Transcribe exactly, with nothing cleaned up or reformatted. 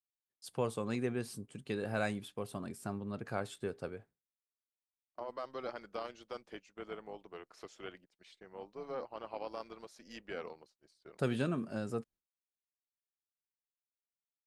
Spor salonuna gidebilirsin. Türkiye'de herhangi bir spor salonuna gitsen bunları karşılıyor tabii. Ama ben böyle hani daha önceden tecrübelerim oldu, böyle kısa süreli gitmişliğim oldu ve hani havalandırması iyi bir yer olmasını istiyorum. Tabii canım, e, zaten